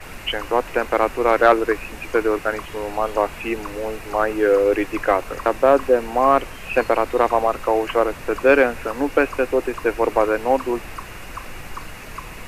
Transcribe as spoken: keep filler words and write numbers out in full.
accentuat, temperatura real resimțită de organismul uman va fi mult mai uh, ridicată. Abia de marți, temperatura va marca o ușoară scădere, însă nu peste tot, este vorba de nodul